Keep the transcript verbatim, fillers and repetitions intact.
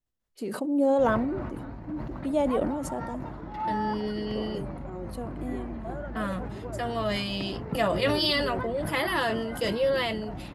Chị không nhớ lắm. Chị không- cái giai điệu nó là sao ta? Đổ Ừm, tình cờ cho em. à, xong rồi kiểu em nghe nó cũng khá là kiểu như là